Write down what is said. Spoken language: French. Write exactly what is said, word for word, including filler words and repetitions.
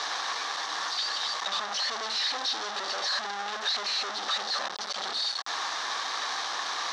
J'entrais l'effet qu'il est peut-être mieux préfet du prétoire d'Italie.